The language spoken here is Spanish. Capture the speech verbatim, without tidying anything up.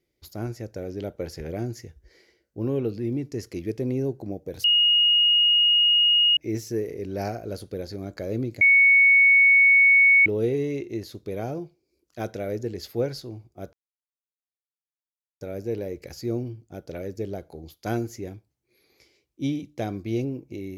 constancia, a través de la perseverancia. Uno de los límites que yo he tenido como persona es eh, la, la superación académica. Lo he eh, superado a través del esfuerzo, a través de la dedicación, a través de la constancia y también eh,